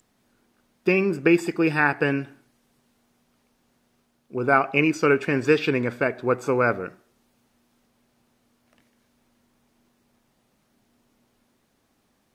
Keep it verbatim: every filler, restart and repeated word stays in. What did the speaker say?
things basically happen without any sort of transitioning effect whatsoever.